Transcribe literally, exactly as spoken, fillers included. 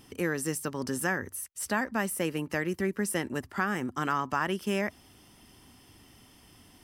irresistible desserts. Start by saving thirty-three percent with Prime on all body care.